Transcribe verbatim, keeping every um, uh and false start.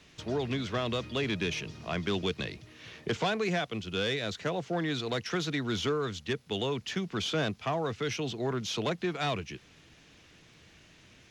World News Roundup Late Edition. I'm Bill Whitney. It finally happened today. As California's electricity reserves dipped below two percent, power officials ordered selective outages.